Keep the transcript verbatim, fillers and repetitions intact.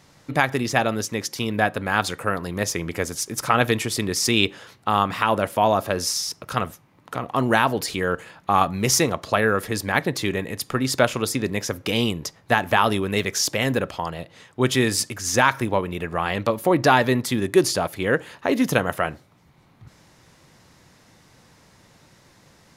impact that he's had on this Knicks team that the Mavs are currently missing, because it's it's kind of interesting to see um, how their fall off has kind of kind of unraveled here, uh, missing a player of his magnitude. And it's pretty special to see the Knicks have gained that value and they've expanded upon it, which is exactly what we needed, Ryan. But before we dive into the good stuff here, how you do today, my friend?